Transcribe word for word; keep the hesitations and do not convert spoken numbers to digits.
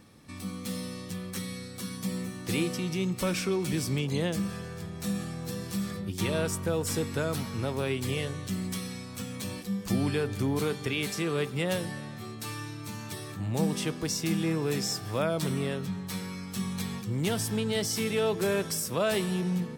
Третий день пошел без меня, я остался там на войне. Пуля дура третьего дня молча поселилась во мне. Нес меня Серега к своим,